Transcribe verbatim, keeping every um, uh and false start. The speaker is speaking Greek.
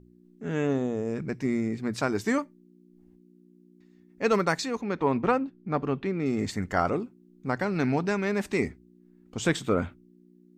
ε, με, τις, με τις άλλες δύο. Εν τω μεταξύ έχουμε τον Brad να προτείνει στην Carol να κάνουν modem με εν εφ τι. Προσέξτε τώρα.